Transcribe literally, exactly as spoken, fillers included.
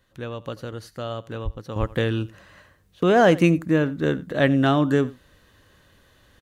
आपल्या बापाचा रस्ता, आपल्या बापाचं हॉटेल. सो या I think they are, and now they